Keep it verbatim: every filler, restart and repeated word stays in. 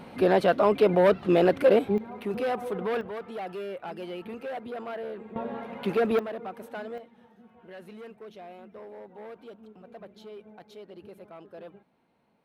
कहना चाहता हूँ कि बहुत मेहनत करें, क्योंकि अब फुटबॉल बहुत ही आगे आगे जाएगी। क्योंकि अभी हमारे क्योंकि अभी हमारे पाकिस्तान में ब्राज़ीलियन कोच आए हैं, तो वो बहुत ही मतलब अच्छे अच्छे तरीके से काम करें।